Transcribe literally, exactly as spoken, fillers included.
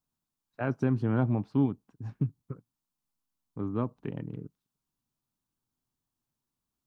مش عايز تمشي من هناك مبسوط. بالظبط يعني.